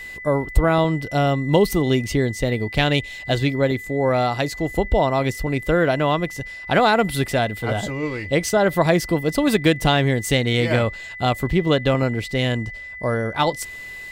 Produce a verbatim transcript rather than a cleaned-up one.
around um, most of the leagues here in San Diego County as we get ready for uh, high school football on August twenty-third. I know I'm ex- I know Adam's excited for that. Absolutely. Excited for high school. It's always a good time here in San Diego yeah. uh, for people that don't understand or are out